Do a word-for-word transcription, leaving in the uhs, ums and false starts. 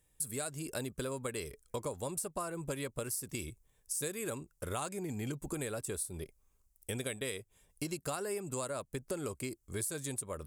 వ్యాధి అని పిలువబడే ఒక వంశపారంపర్య పరిస్థితి శరీరం రాగిని నిలుపుకునేలా చేస్తుంది, ఎందుకంటే ఇది కాలేయం ద్వారా పిత్తంలోకి విసర్జించబడదు.